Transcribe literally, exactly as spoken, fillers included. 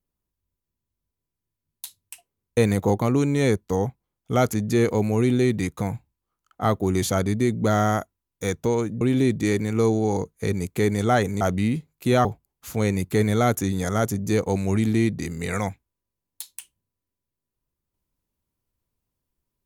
Ẹnìkọ̀ọ̀kan ló ní ẹ̀tọ́ láti jẹ́ ọmọ orílẹ̀-èdè kan. A kò lè ṣàdédé gba ẹ̀tọ́ orílẹ̀-èdè ẹni lọ́wọ́ ẹnikẹ́ni láìní tàbí kí a kọ̀ fún ẹnikẹ́ni láti yàn láti jẹ́ ọmọ orílẹ̀-èdè mìíràn.